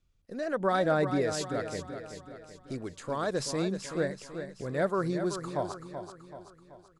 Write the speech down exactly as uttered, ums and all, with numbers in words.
And then a bright idea struck him. He would try the same trick whenever he was caught.